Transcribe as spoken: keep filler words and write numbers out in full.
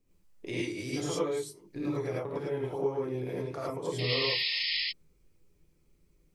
Y, y no solo es lo que te aporta en el juego, en el, en el campo, sino luego